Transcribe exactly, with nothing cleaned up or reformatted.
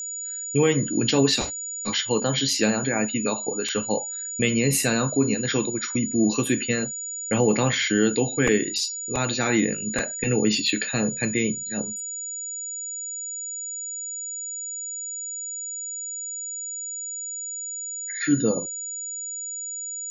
因为你我知道我小小时候，当时《喜羊羊》这个 I P 比较火的时候，每年喜羊羊过年的时候都会出一部贺岁片，然后我当时都会拉着家里人带跟着我一起去看看电影这样子。是的，